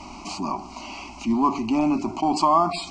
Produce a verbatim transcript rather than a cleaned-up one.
flow. If you look again at the pulse ox,